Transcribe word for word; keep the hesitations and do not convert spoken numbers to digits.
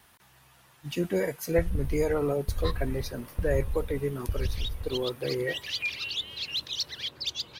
Due to excellent meteorological conditions, the airport is in operation throughout the year.